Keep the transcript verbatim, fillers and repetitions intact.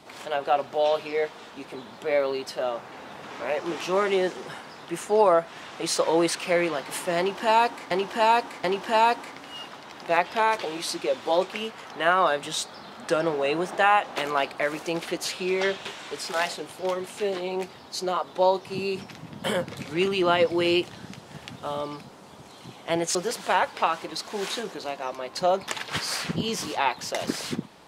and I've got a ball here, you can barely tell. Right? Majority of, before, I used to always carry like a fanny pack, fanny pack, fanny pack, backpack, and I used to get bulky. Now I've just done away with that, and like everything fits here. It's nice and form-fitting. It's not bulky, really lightweight. Um, and it's, so this back pocket is cool too, because I got my tug. It's easy access.